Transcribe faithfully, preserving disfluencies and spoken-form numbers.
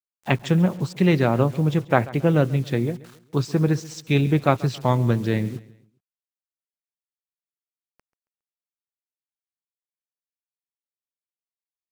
Actual में उसके लिए जा रहा हूँ कि मुझे प्रैक्टिकल लर्निंग चाहिए, उससे मेरी स्किल भी काफ़ी स्ट्रॉन्ग बन जाएँगी।